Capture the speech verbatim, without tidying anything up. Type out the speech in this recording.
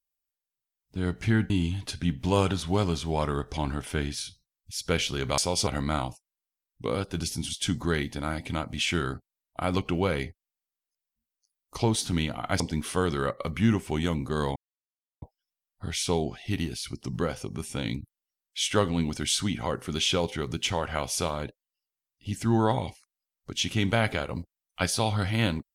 There appeared to me to be blood as well as water upon her face, especially about also her mouth, but the distance was too great and I cannot be sure. I looked away. Close to me I saw something further, a beautiful young girl, her soul hideous with the breath of the thing, struggling with her sweetheart for the shelter of the chart house side. He threw her off, but she came back at him. I saw her hand